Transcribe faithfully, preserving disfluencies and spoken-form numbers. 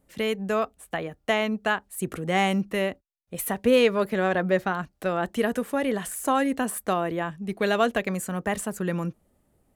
Freddo, stai attenta, sii prudente. E sapevo che lo avrebbe fatto. Ha tirato fuori la solita storia di quella volta che mi sono persa sulle montagne.